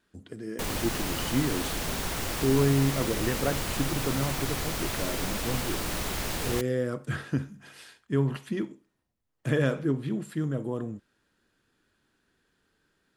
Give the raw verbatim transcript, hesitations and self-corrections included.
Entender nos últimos dias foi agora lembrar de título também é uma coisa complicada, mas vamos ver. Eh, eu vi é, eu vi um filme agora, um